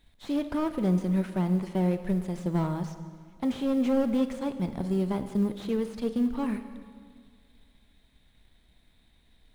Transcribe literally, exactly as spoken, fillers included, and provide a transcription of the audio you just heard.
She had confidence in her friend the Fairy Princess of Oz, and she enjoyed the excitement of the events in which she was taking part.